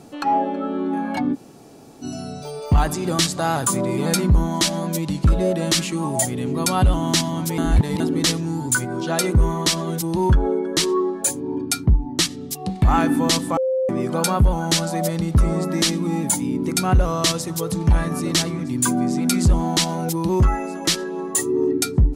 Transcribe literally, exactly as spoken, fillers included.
Party don't start till the early morning. Me the killer them show me them come along. Me and they just me them move. Me go shy gun. Five for five. Me got my phone. Say many things they with me. Take my loss. Say for tonight. Say now you the make me sing this song. Go.